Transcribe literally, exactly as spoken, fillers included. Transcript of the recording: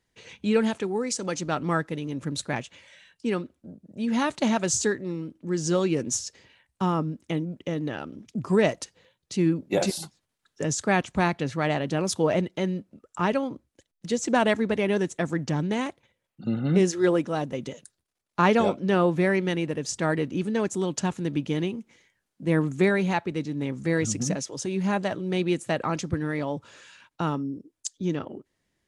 You don't have to worry so much about marketing and from scratch. You know, you have to have a certain resilience um, and and um, grit to, yes. to uh, scratch practice right out of dental school. And and I don't, just about everybody I know that's ever done that mm-hmm. is really glad they did. I don't yep. know very many that have started, even though it's a little tough in the beginning, they're very happy they did, and they're very mm-hmm. successful. So you have that, maybe it's that entrepreneurial, um, you know,